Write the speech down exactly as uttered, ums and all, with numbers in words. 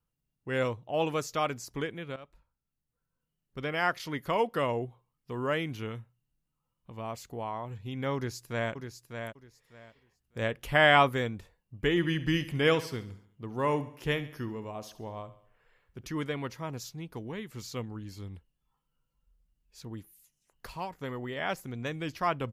Well, all of us started splitting it up. But then actually Coco, the ranger of our squad, he noticed that, noticed that, noticed that, that Cav and Baby Beak Nelson, the rogue Kenku of our squad, the two of them were trying to sneak away for some reason. So we f- caught them and we asked them, and then they tried to